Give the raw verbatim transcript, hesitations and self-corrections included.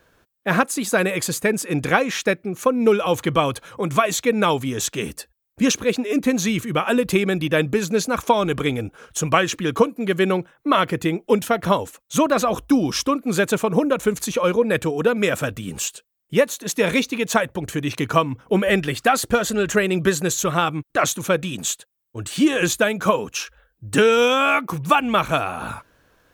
Er hat sich seine Existenz in drei Städten von Null aufgebaut und weiß genau, wie es geht. Wir sprechen intensiv über alle Themen, die dein Business nach vorne bringen, zum Beispiel Kundengewinnung, Marketing und Verkauf, so dass auch du Stundensätze von hundertfünfzig Euro netto oder mehr verdienst. Jetzt ist der richtige Zeitpunkt für dich gekommen, um endlich das Personal Training Business zu haben, das du verdienst. Und hier ist dein Coach, Dirk Wannmacher.